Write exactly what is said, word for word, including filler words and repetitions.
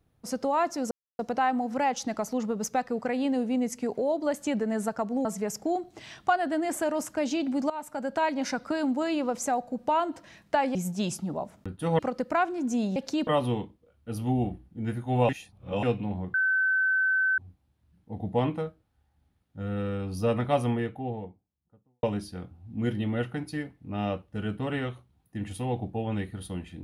Ситуацію запитаємо в речника Служби безпеки України у Вінницькій області. Денис Закаблук на зв'язку. Пане Денисе, розкажіть, будь ласка, детальніше, ким виявився окупант та як здійснював Цього... протиправні дії, які... Одразу ес бе у ідентифікував одного окупанта, за наказами якого катувалися мирні мешканці на територіях тимчасово окупованої Херсонщини.